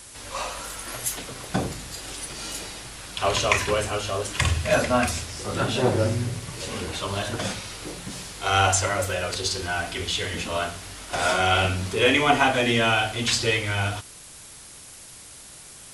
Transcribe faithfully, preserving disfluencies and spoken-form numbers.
How's Charlotte, boys? How's Charlotte? Yeah, it's nice. Well done, Charlotte. Uh, sorry I was late, I was just in uh, giving Sharon your line. Um, did anyone have any uh, interesting uh,